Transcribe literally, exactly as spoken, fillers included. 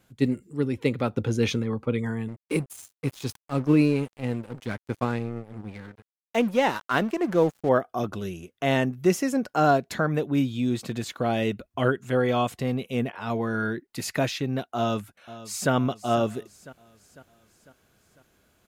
didn't really think about the position they were putting her in. It's it's just ugly and objectifying and weird. And yeah, I'm going to go for ugly. And this isn't a term that we use to describe art very often in our discussion of some of